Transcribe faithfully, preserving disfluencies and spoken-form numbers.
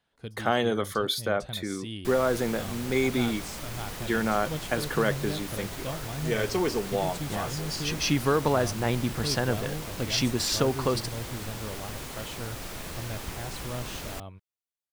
Could be kind of the first step to realizing that maybe I'm not, I'm not you're not as correct as you think you are. Yeah, it's always a long process. She, she verbalized ninety percent of it. Like she was so close to. He was under a lot of pressure from that pass rush. Um,